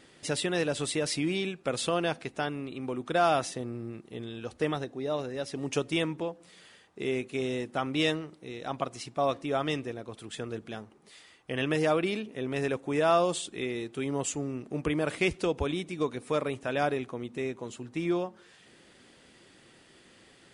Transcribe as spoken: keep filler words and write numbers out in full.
Organizaciones de la sociedad civil, personas que están involucradas en, en los temas de cuidados desde hace mucho tiempo, eh, que también eh, han participado activamente en la construcción del plan. En el mes de abril, el mes de los cuidados, eh, tuvimos un, un primer gesto político que fue reinstalar el comité consultivo.